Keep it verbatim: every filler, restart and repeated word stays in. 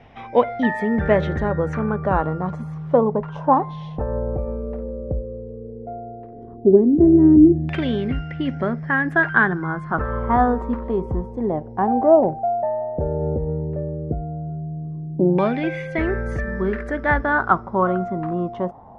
or eating vegetables from a garden that is filled with trash? When the land is clean, people, plants, and animals have healthy places to live and grow. All these things work together according to nature's